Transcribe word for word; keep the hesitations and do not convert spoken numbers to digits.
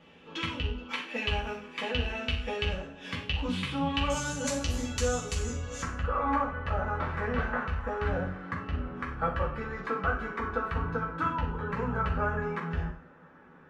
Ela, ela, ela kusumana kidogo kama ela, ela hapa kilichobaki kutafuta tu ningakani